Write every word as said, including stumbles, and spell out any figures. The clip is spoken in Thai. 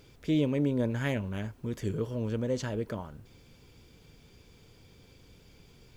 พี่ยังไม่มีเงินให้หรอกนะมือถือก็คงจะไม่ได้ใช้ไปก่อน